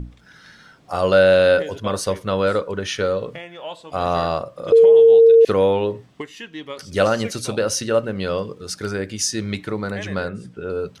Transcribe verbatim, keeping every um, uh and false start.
ale od Mark Salfnauer odešel a Troll dělá něco, co by asi dělat neměl, skrze jakýsi mikromanagement,